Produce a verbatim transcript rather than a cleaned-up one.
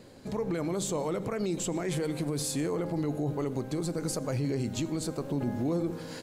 O problema, olha só, olha pra mim que sou mais velho que você, olha pro meu corpo, olha pro teu, você tá com essa barriga ridícula, você tá todo gordo,